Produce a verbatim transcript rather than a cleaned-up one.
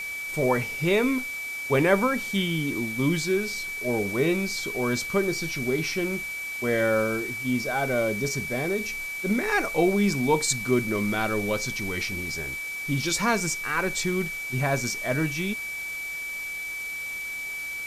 for him, whenever he loses or wins or is put in a situation where he's at a disadvantage, the man always looks good no matter what situation he's in. He just has this attitude, he has this energy.